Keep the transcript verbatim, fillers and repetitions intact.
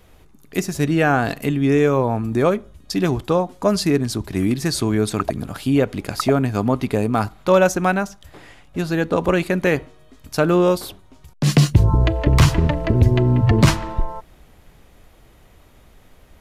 Ese sería el video de hoy. Si les gustó, consideren suscribirse. Subió sobre tecnología, aplicaciones, domótica y demás todas las semanas. Y eso sería todo por hoy, gente. Saludos.